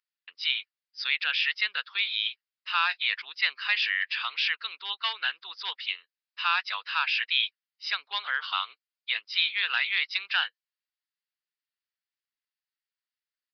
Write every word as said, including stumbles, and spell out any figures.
即，随着时间的推移，他也逐渐开始尝试更多高难度作品。他脚踏实地，向光而行，演技越来越精湛。